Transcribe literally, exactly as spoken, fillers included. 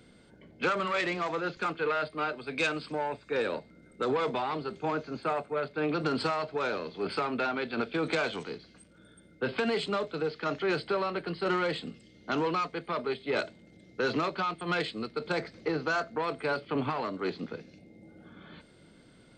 German raiding over this country last night was again small scale. There were bombs at points in southwest England and South Wales, with some damage and a few casualties. The Finnish note to this country is still under consideration and will not be published yet. There's no confirmation that the text is that broadcast from Holland recently.